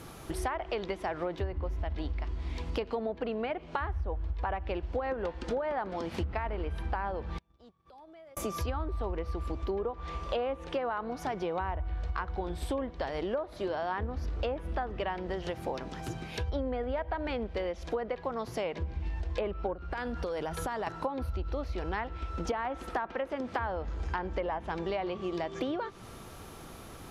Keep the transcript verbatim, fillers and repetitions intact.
impulsar el desarrollo de Costa Rica, que como primer paso para que el pueblo pueda modificar el Estado y tome decisión sobre su futuro es que vamos a llevar a consulta de los ciudadanos estas grandes reformas. Inmediatamente después de conocer el por tanto de la Sala Constitucional, ya está presentado ante la Asamblea Legislativa